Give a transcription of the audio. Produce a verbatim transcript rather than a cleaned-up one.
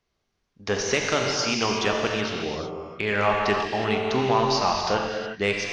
The Second Sino-Japanese War erupted only two months after the